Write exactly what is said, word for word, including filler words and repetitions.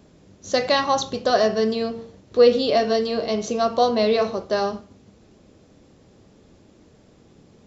Second Hospital Avenue, Puay Hee Avenue and Singapore Marriott Hotel